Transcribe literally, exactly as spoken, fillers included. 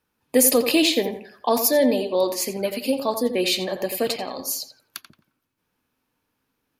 This location also enabled significant cultivation of the foothills.